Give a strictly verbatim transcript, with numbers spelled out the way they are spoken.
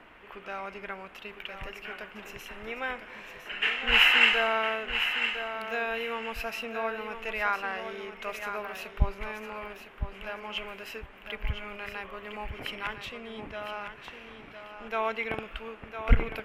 da odigramo tri prijateljske utakmice sa njima. Mislim da, da imamo sasvim dovoljno materijala i dosta dobro se poznajemo, da možemo da se pripremimo na najbolji mogući način i da, da odigramo tu prvu utakmicu